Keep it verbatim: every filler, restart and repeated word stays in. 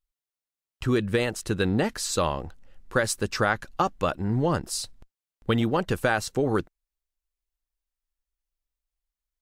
To advance to the next song, press the track up button once. When you want to fast forward